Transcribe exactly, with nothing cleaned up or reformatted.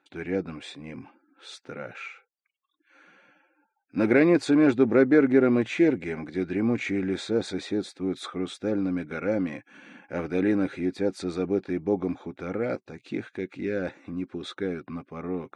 что рядом с ним страж. На границе между Брабергером и Чергием, где дремучие леса соседствуют с хрустальными горами, а в долинах ютятся забытые богом хутора, таких, как я, не пускают на порог.